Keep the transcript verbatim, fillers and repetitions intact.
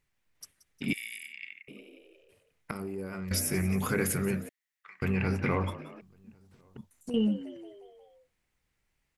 y había este, mujeres también, compañeras de trabajo. Sí.